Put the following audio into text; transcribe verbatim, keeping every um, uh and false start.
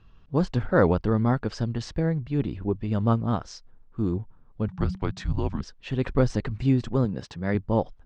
was to her what the remark of some despairing beauty would be among us, who, when pressed by two lovers, should express a confused willingness to marry both.